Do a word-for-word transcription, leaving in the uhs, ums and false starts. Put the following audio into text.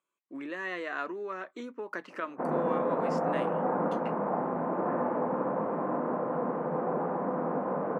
Wilaya ya Arua ipo katika mkoa wa West Nile.